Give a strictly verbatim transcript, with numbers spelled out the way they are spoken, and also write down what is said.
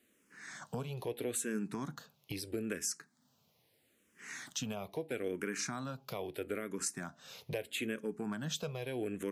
Ori încotro se întorc, izbândesc. Cine acoperă o greșeală, caută dragostea, dar cine o pomenește mereu în